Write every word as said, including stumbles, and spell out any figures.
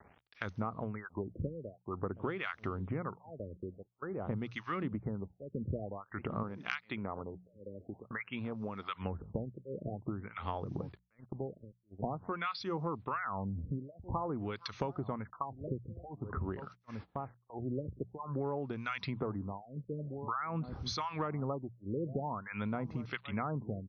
as not only a great child actor, but a great actor in general. And Mickey Rooney became the second child actor to earn an acting nomination, making him one of the most bankable actors in Hollywood. As for Ignacio Herb Brown, he left Hollywood to focus on his classical composer career. He left the film world in nineteen thirty-nine. Brown's songwriting legacy lived on in the nineteen fifty-nine film